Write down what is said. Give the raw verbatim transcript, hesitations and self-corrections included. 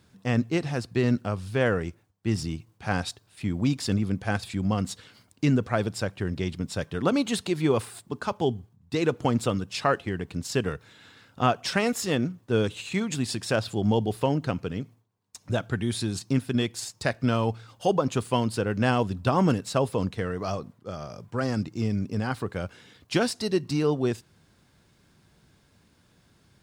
And it has been a very busy past few weeks and even past few months in the private sector engagement sector. Let me just give you a, f- a couple data points on the chart here to consider. Uh, Transsion, the hugely successful mobile phone company that produces Infinix, Tecno, a whole bunch of phones that are now the dominant cell phone carrier uh, uh, brand in, in Africa, just did a deal with